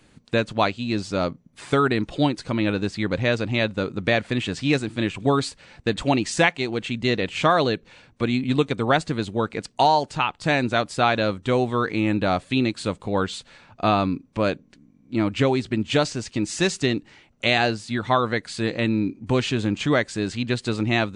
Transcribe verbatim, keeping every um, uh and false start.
That's why he is uh, third in points coming out of this year, but hasn't had the, the bad finishes. He hasn't finished worse than twenty-second, which he did at Charlotte. But you, you look at the rest of his work, it's all top tens outside of Dover and uh, Phoenix, of course. Um, but, you know, Joey's been just as consistent as your Harvicks and Bushes and Truexes. He just doesn't have